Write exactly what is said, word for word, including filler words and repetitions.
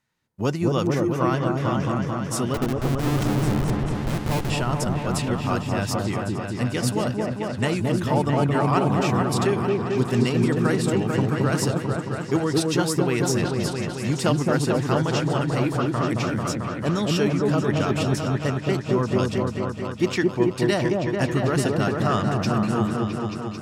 Whether you love true crime or crime, celebrity, call the shots on what's in your podcast queue. And guess what? Now you can call them on your auto insurance too, with the Name Your Price tool from Progressive. It works just the way it sounds. You tell Progressive how much you want to pay for car insurance, and they'll show you coverage options that fit your budget. Get your quote today at progressive dot com to join the